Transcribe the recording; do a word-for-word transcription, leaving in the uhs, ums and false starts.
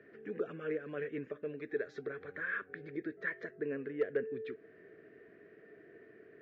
Juga amalia-amalia infaknya mungkin tidak seberapa, tapi begitu cacat dengan riya dan ujub.